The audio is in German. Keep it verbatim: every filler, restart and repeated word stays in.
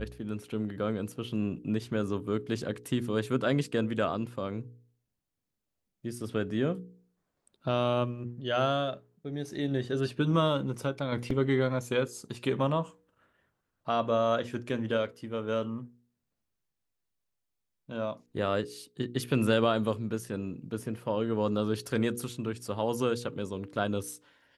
recht viel ins Gym gegangen, inzwischen nicht mehr so wirklich aktiv, aber ich würde eigentlich gern wieder anfangen. Wie ist das bei dir? Ähm, ja, bei mir ist ähnlich. Also ich bin mal eine Zeit lang aktiver gegangen als jetzt. Ich gehe immer noch, aber ich würde gern wieder aktiver werden. Ja. Ja, ich, ich ich bin selber einfach ein bisschen, bisschen faul geworden. Also ich trainiere zwischendurch zu Hause. Ich habe mir so ein kleines